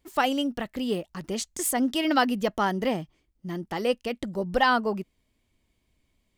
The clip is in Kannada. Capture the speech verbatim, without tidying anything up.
ಫೈಲಿಂಗ್ ಪ್ರಕ್ರಿಯೆ ಅದೆಷ್ಟ್ ಸಂಕೀರ್ಣವಾಗಿದ್ಯಪ್ಪ ಅಂದ್ರೆ ನನ್ ತಲೆ ಕೆಟ್ಟ್ ಗೊಬ್ರ ಆಗೋಗಿತ್ತು.